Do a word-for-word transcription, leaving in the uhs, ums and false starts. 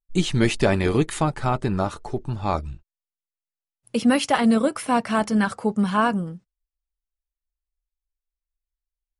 Ich möchte eine Rückfahrkarte nach Kopenhagen. Ich möchte eine Rückfahrkarte nach Kopenhagen.